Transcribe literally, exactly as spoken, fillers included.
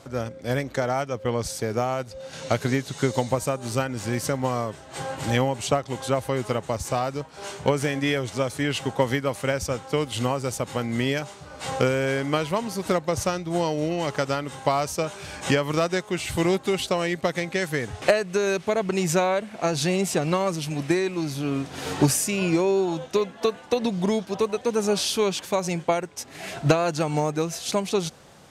Era encarada pela sociedade. Acredito que com o passar dos anos isso é, uma, é um obstáculo que já foi ultrapassado. Hoje em dia os desafios que o Covid oferece a todos nós, essa pandemia, eh, mas vamos ultrapassando um a um a cada ano que passa e a verdade é que os frutos estão aí para quem quer ver. É de parabenizar a agência, nós, os modelos, o C E O, todo, todo, todo o grupo, todo, todas as pessoas que fazem parte da Adja Models. Estamos todos